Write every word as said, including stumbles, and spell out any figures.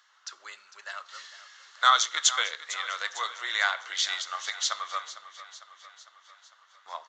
to win without them. No, it's a good spirit. You know, they've worked really hard pre-season. I think some of them, well,